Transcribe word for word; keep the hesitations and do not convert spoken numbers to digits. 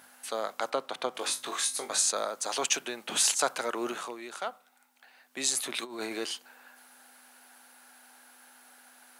За гадаад дотоод бас төгссөн бас залуучуудын тусалцаатайгаар өөрийнхөө үеийнхаа бизнес төлөвлөгөө хийгээл